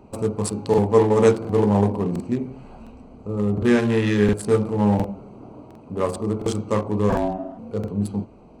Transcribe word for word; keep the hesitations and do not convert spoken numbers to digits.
pa se to vrlo retko, vrlo malo koristi. Grejanje je centralno gradsko, da kažem, tako da, eto, mi smo